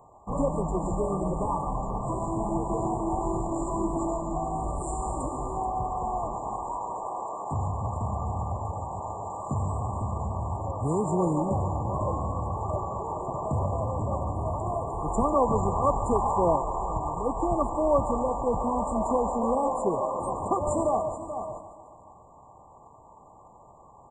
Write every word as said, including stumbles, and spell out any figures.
Differences are going in the back. Here's Lee. The turnover's an uptick for them. They can't afford to let their concentration lapse here. Puts it up.